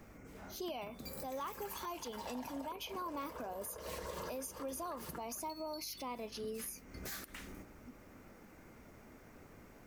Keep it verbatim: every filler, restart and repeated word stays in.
Here, the lack of hygiene in conventional macros is resolved by several strategies.